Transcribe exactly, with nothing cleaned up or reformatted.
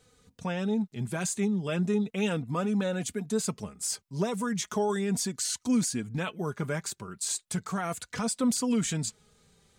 planning, investing, lending, and money management disciplines. Leverage Corient's exclusive network of experts to craft custom solutions